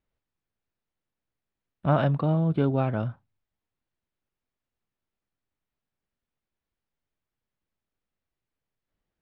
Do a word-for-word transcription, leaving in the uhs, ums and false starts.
Ờ, em có chơi qua rồi.